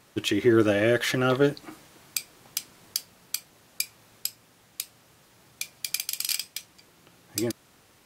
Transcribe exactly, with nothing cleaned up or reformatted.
But you hear the action of it. Again,